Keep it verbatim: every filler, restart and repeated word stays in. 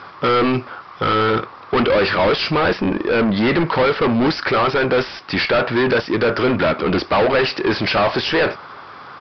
ähm, äh, und euch rausschmeißen. Ähm, jedem Käufer muss klar sein, dass die Stadt will, dass ihr da drin bleibt. Und das Baurecht ist ein scharfes Schwert.